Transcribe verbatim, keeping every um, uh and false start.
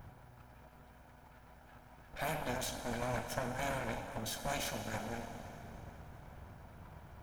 Patterns rely primarily on spatial memory.